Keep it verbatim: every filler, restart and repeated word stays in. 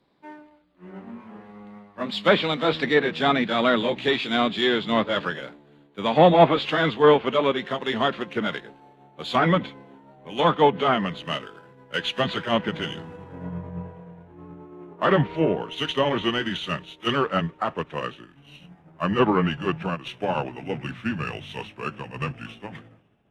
From Special Investigator Johnny Dollar, location Algiers, North Africa, to the Home Office, Transworld Fidelity Company, Hartford, Connecticut. Assignment, the Lorco Diamonds matter. Expense account continued. Item four, six dollars and eighty cents, dinner and appetizers. I'm never any good trying to spar with a lovely female suspect on an empty stomach.